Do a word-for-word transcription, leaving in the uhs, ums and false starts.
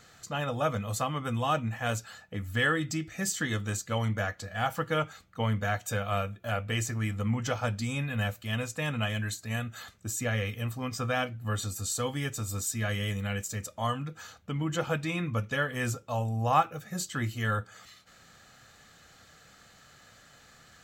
nine eleven. Osama bin Laden has a very deep history of this, going back to Africa, going back to uh, uh, basically the Mujahideen in Afghanistan, and I understand the C I A influence of that versus the Soviets, as the C I A in the United States armed the Mujahideen, but there is a lot of history here